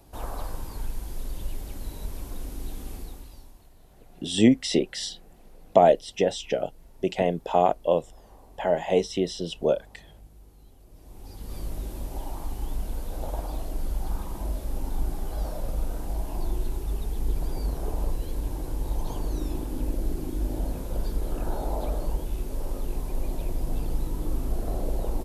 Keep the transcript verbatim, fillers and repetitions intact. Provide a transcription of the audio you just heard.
Zeuxis, by its gesture, became part of Parrhasius's work.